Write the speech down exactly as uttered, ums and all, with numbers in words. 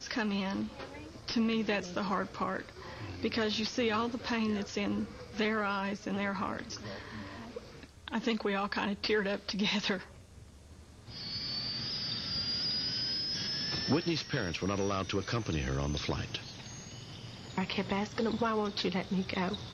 come in, to me that's the hard part, because you see all the pain that's in their eyes and their hearts. I think we all kind of teared up together. Whitney's parents were not allowed to accompany her on the flight. I kept asking them, why won't you let me go?